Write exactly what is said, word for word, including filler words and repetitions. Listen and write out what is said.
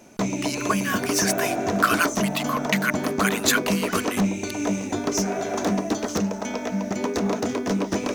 तीन महिना अघि जस्तै गलत मितिको टिकट बुक गरिन्छ कि भन्ने